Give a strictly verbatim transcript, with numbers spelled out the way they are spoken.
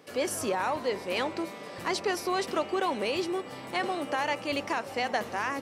especial do evento, as pessoas procuram mesmo é montar aquele café da tarde